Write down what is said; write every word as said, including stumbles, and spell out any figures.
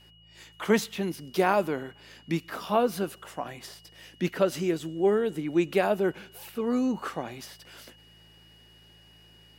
Christians gather because of Christ, because he is worthy. We gather through Christ.